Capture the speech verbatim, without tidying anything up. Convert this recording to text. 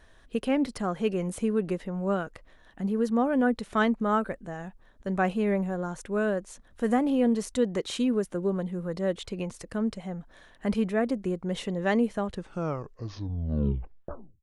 He came to tell Higgins he would give him work, and he was more annoyed to find Margaret there than by hearing her last words, for then he understood that she was the woman who had urged Higgins to come to him, and he dreaded the admission of any thought of her as a